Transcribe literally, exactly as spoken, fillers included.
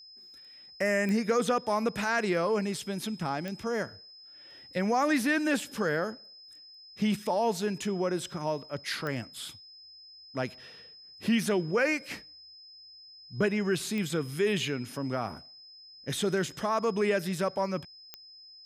And he goes up on the patio and he spends some time in prayer. And while he's in this prayer, he falls into what is called a trance. Like he's awake, but he receives a vision from God. And so there's probably, as he's up on the